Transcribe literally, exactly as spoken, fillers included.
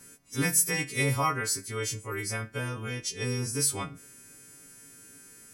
Let's take a harder situation, for example, which is this one.